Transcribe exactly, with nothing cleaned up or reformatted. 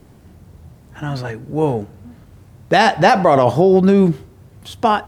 And I was like, whoa. That, that brought a whole new spot